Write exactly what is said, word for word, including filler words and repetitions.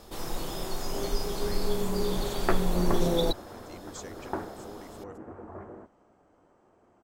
Intersection forty-four.